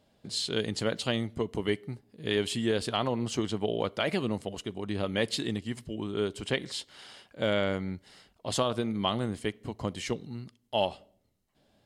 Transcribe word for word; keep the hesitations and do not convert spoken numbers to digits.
intervaltræning på, på vægten. Jeg vil sige, at jeg har set andre undersøgelser, hvor der ikke har været nogen forskel, hvor de havde matchet energiforbruget øh, totalt. Øhm, og så er der den manglende effekt på konditionen, og